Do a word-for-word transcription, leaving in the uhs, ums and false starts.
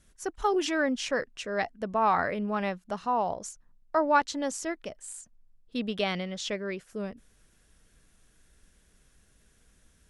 Suppose you're in church or at the bar in one of the halls, or watching a circus, he began in a sugary, fluent